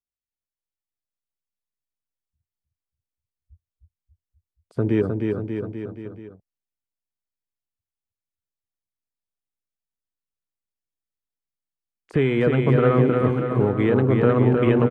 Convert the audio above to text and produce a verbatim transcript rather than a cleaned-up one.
Sentido, sentido, sentido, sentido, sentido. Sí, ya no encontraron, como que ya no encontraron un villano